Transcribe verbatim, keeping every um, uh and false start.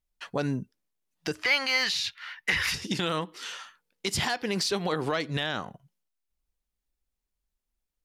When the thing is, you know, it's happening somewhere right now.